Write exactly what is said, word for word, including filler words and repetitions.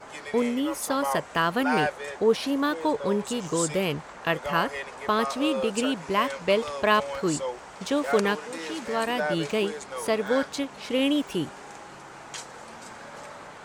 उन्नीस सौ सत्तावन में ओशीमा को उनकी गोदैन अर्थात पाँचवीं डिग्री ब्लैक बेल्ट प्राप्त हुई, जो फुनाकोशी द्वारा दी गई सर्वोच्च श्रेणी थी।